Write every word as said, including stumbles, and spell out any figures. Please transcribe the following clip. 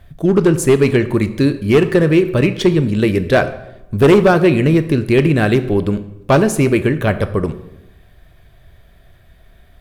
கூடுதல் சேவைகள் குறித்து ஏற்கனவே பரிச்சயம் இல்லை என்றால் விரைவாக இணையத்தில் தேடினாலே போதும், பல சேவைகள் காட்டப்படும்.